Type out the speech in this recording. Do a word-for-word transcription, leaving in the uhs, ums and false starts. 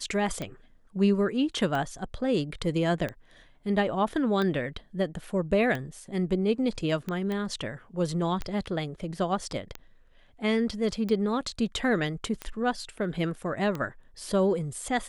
stressing. We were each of us a plague to the other, and I often wondered that the forbearance and benignity of my master was not at length exhausted, and that he did not determine to thrust from him forever so incessant